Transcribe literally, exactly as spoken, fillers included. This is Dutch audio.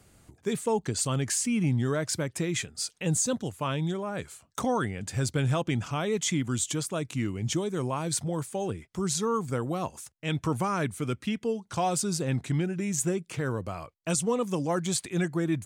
They focus on exceeding your expectations and simplifying your life. Corient has been helping high achievers just like you enjoy their lives more fully, preserve their wealth, and provide for the people, causes, and communities they care about. As one of the largest integrated